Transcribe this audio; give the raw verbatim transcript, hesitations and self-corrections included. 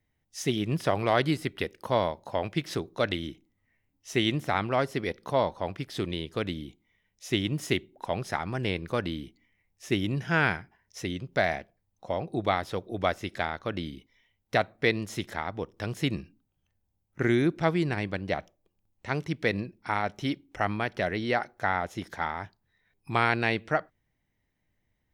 ศีลสองร้อยยี่สิบเจ็ดข้อของภิกษุก็ดีศีลสามร้อยสิบเอ็ดข้อของภิกษุณีก็ดีศีลสิบของสามเณรก็ดีศีลห้าศีลแปดของอุบาสกอุบาสิกาก็ดีจัดเป็นสิกขาบททั้งสิ้นหรือพระวินัยบัญญัติทั้งที่เป็นอาทิพรหมจริยกาสิกขามาในพระ